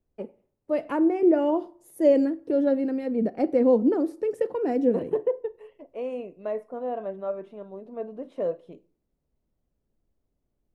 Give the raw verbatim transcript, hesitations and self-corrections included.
Foi a melhor cena que eu já vi na minha vida. É terror? Não, isso tem que ser comédia, velho. Ei, mas quando eu era mais nova, eu tinha muito medo do Chuck.